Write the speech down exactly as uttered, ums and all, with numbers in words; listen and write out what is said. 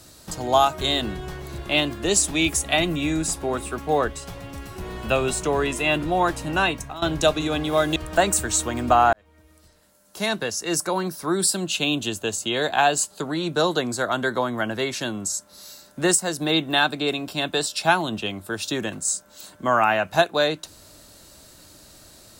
to lock in, and this week's N U Sports Report. Those stories and more tonight on W N U R News. Thanks for swinging by. Campus is going through some changes this year as three buildings are undergoing renovations. This has made navigating campus challenging for students. Mariah Petway